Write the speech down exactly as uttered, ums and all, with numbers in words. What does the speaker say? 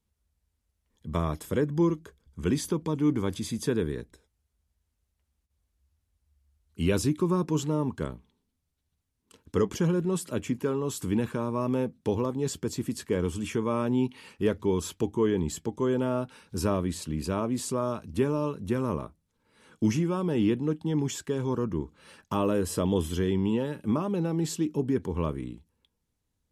Bad Fredburg v listopadu dva tisíce devět. Jazyková poznámka. Pro přehlednost a čitelnost vynecháváme pohlavně specifické rozlišování jako spokojený, spokojená, závislý, závislá, dělal, dělala. Užíváme jednotně mužského rodu, ale samozřejmě máme na mysli obě pohlaví.